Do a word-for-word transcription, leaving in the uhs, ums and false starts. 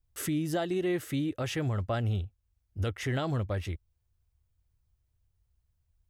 Fee जाली रे fee अशें म्हणपा न्ही, दक्षिणा म्हणपाची.